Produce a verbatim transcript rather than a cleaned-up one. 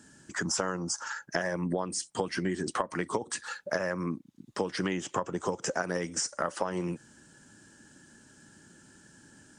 concerns um, once poultry meat is properly cooked. Um, poultry meat properly cooked and eggs are fine.